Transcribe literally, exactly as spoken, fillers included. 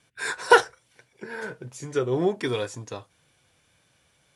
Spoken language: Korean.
진짜 너무 웃기더라 진짜.